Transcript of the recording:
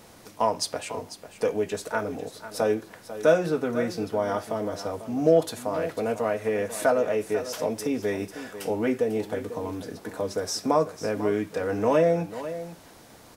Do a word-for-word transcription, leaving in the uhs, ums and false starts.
aren't special, aren't special. that we're just animals. So those are the reasons why I find myself mortified whenever I hear fellow atheists on T V or read their newspaper columns, is because they're smug, they're rude, they're annoying,